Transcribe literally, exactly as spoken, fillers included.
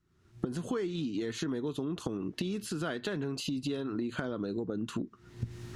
本次会议也是美国总统第一次在战争期间离开了美国本土。